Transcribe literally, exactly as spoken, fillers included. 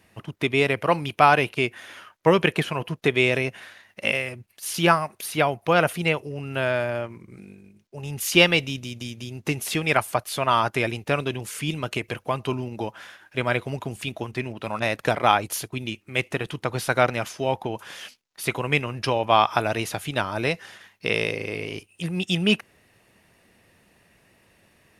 tutte vere, però mi pare che proprio perché sono tutte vere, ehm, sia sia un poi alla fine un mhmm, un insieme di di di di intenzioni raffazzonate all'interno di un film che, per quanto lungo, rimane comunque un film contenuto, non è Edgar Wright, quindi mettere tutta questa carne al fuoco, secondo me non giova alla resa finale. Ehm, il mi il mi